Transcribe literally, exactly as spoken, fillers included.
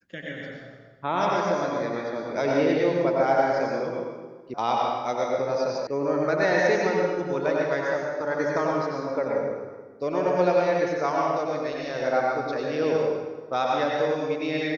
क्या कहते हैं? हाँ मैं समझ गया, मैं समझ गया। ये जो बता रहे हैं सब लोग कि आप अगर थोड़ा सस्ता, तो उन्होंने, मैंने ऐसे ही मैं उनको बोला कि भाई साहब थोड़ा डिस्काउंट डिस्काउंट कर दो, तो उन्होंने बोला भैया डिस्काउंट तो अभी नहीं है, अगर आपको चाहिए हो तो आप या तो मिनी